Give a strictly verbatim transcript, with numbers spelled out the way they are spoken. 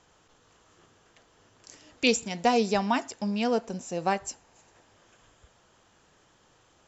песня дай я мать умела танцевать